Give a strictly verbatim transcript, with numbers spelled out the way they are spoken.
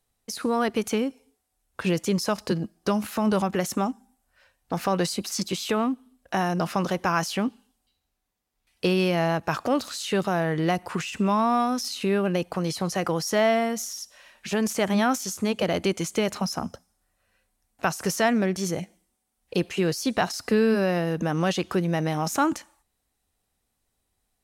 souvent répété que j'étais une sorte d'enfant de remplacement, d'enfant de substitution, euh, d'enfant de réparation. Et euh, par contre, sur euh, l'accouchement, sur les conditions de sa grossesse, je ne sais rien si ce n'est qu'elle a détesté être enceinte. Parce que ça, elle me le disait. Et puis aussi parce que euh, ben moi, j'ai connu ma mère enceinte.